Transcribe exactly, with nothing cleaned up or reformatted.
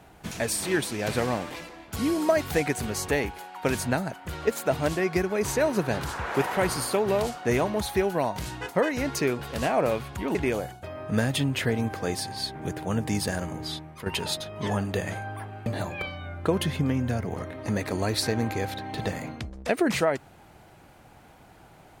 as seriously as our own. You might think it's a mistake, but it's not. It's the Hyundai Getaway Sales Event. With prices so low, they almost feel wrong. Hurry into and out of your dealer. Imagine trading places with one of these animals for just one day and help. Go to humane dot org and make a life-saving gift today. Ever try...